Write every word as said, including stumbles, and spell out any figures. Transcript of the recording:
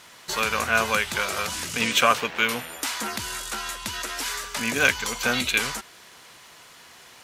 So I don't have like uh, maybe Chocolate Boo. Maybe that Goten too.